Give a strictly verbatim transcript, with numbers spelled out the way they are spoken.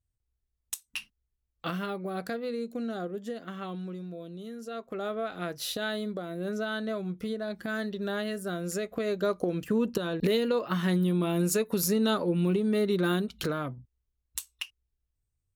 Aha rwakabiri kunaarugye aha murimo ninza kuraba aha kishaayi mbanze nzaane omupiira kandi naaheza nze kwega kompyuta reero ahanyima nze kuzina omuri Maryland club.